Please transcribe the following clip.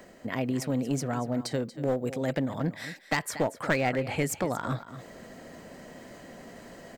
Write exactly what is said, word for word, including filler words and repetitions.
In the eighties, when Israel went to war with Lebanon, that's what created Hezbollah.